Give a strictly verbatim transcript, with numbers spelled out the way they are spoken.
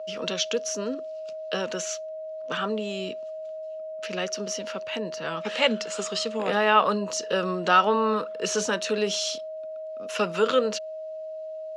dich unterstützen, äh, das haben die vielleicht so ein bisschen verpennt. Ja. Verpennt ist das richtige Wort. Ja, ja, und ähm, darum ist es natürlich verwirrend,